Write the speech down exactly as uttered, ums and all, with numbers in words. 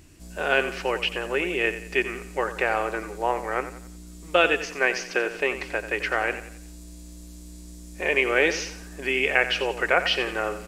Unfortunately, it didn't work out in the long run, but it's nice to think that they tried. Anyways, the actual production of